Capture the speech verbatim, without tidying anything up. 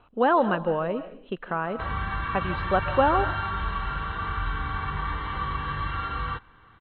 "Well, my boy," he cried, "have you slept well?"